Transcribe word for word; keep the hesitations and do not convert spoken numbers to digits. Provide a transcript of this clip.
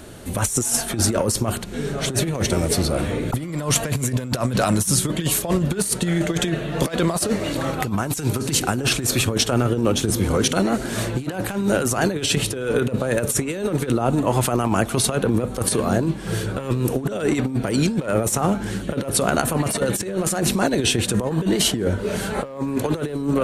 was es für Sie ausmacht, Schleswig-Holsteiner zu sein. Wen genau sprechen Sie denn damit an? Ist es wirklich von bis die, durch die breite Masse? Gemeint sind wirklich alle Schleswig-Holsteinerinnen und Schleswig-Holsteiner. Jeder kann seine Geschichte dabei erzählen und wir laden auch auf einer Microsite im Web dazu ein oder eben bei Ihnen, bei R S H, dazu ein, einfach mal zu erzählen, was ist eigentlich meine Geschichte, warum bin ich hier? Unter dem